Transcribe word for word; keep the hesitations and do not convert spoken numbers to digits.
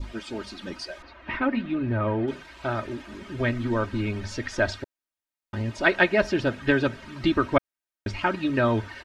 resources make sense. How do you know uh, when you are being successful in science? I, I guess there's a there's a deeper question. How do you know